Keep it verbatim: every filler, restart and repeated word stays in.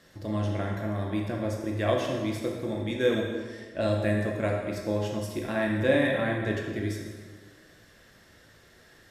Tomáš Vránka, a vítam vás pri ďalšom výsledkovom videu, tentokrát pri spoločnosti á em dé. á em dé tie výsledky